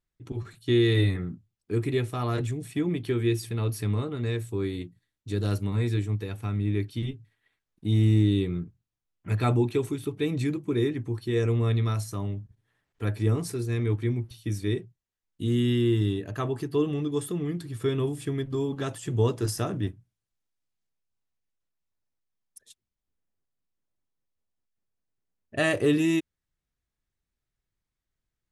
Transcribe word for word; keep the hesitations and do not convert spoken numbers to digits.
porque eu queria falar de um filme que eu vi esse final de semana, né? Foi Dia das Mães, eu juntei a família aqui e acabou que eu fui surpreendido por ele, porque era uma animação para crianças, né? Meu primo que quis ver. E acabou que todo mundo gostou muito, que foi o novo filme do Gato de Botas, sabe? É, ele